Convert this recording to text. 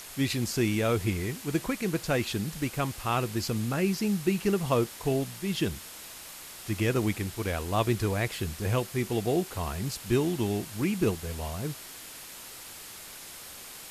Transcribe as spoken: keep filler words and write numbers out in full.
Vision C E O here with a quick invitation to become part of this amazing beacon of hope called Vision. Together we can put our love into action to help people of all kinds build or rebuild their lives